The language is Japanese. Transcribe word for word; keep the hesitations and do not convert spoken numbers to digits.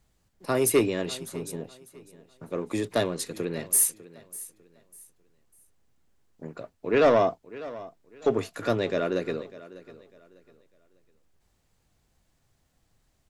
単位制限あるし、そもそも。なんかろくじゅう単位までしか取れないやつ。なんか、俺らは、ほぼ引っかかんないからあれだけど。